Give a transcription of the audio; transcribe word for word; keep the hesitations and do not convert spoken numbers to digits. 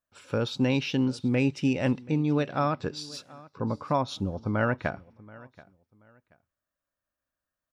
First Nations, Métis, and Inuit artists from across North America.